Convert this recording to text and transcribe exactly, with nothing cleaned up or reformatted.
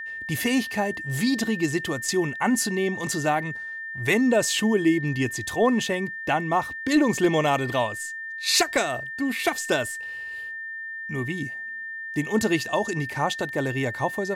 Die Fähigkeit, widrige Situationen anzunehmen und zu sagen, wenn das Schulleben dir Zitronen schenkt, dann mach Bildungslimonade draus. Tschakka, du schaffst das! Nur wie? Den Unterricht auch in die Karstadt Galeria Kaufhäuser